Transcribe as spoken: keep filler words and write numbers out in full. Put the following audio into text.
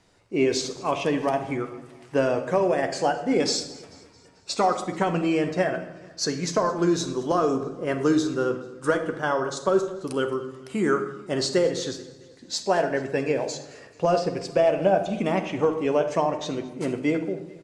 is, I'll show you right here, the coax like this starts becoming the antenna. So you start losing the lobe and losing the directed power it's supposed to deliver here, and instead it's just splattering everything else. Plus, if it's bad enough, you can actually hurt the electronics in the, in the vehicle.